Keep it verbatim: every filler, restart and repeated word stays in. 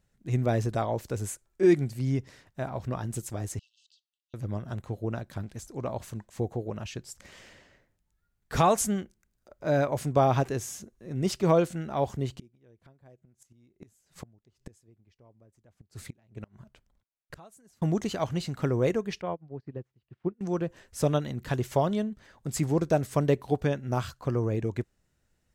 Hinweise darauf, dass es irgendwie äh, auch nur ansatzweise hilft, wenn man an Corona erkrankt ist oder auch von, vor Corona schützt. Carlson äh, offenbar hat es nicht geholfen, auch nicht gegen ihre Krankheiten. Sie ist vermutlich deswegen gestorben, weil sie davon zu viel eingenommen hat. Carlson ist vermutlich auch nicht in Colorado gestorben, wo sie letztlich gefunden wurde, sondern in Kalifornien, und sie wurde dann von der Gruppe nach Colorado gebracht.